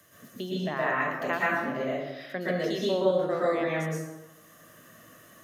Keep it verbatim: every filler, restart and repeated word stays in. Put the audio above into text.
feedback that Catherine did from the people, the programs,